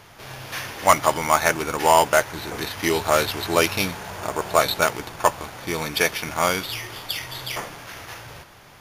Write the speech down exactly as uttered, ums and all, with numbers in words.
One problem I had with it a while back was that this fuel hose was leaking. I've replaced that with the proper fuel injection hose.